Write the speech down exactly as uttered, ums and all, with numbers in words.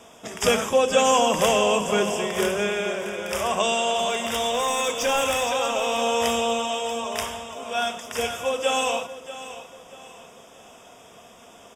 به خدا حافظیه آهای نوکرا وقت خدا